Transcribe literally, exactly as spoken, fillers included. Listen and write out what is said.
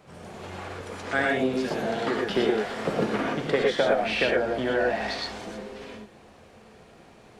I need your kid. You take some sugar, your ass.